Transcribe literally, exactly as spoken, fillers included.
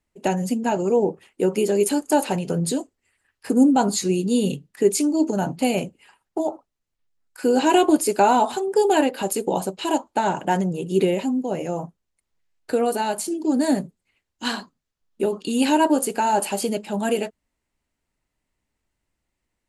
있다는 생각으로 여기저기 찾아다니던 중 그 문방 주인이 그 친구분한테 어, 그 할아버지가 황금알을 가지고 와서 팔았다라는 얘기를 한 거예요. 그러자 친구는 아, 여- 이 할아버지가 자신의 병아리를